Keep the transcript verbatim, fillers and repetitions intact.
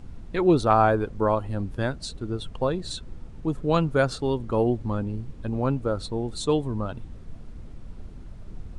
It was I that brought him thence to this place, with one vessel of gold money and one vessel of silver money.